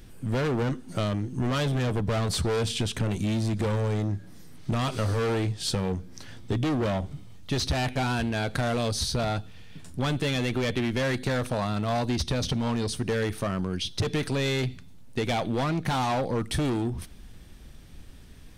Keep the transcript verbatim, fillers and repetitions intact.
very rem um, reminds me of a Brown Swiss, just kind of easygoing, not in a hurry. So they do well. Just tack on, uh, Carlos. Uh, one thing I think we have to be very careful on all these testimonials for dairy farmers. Typically, they got one cow or two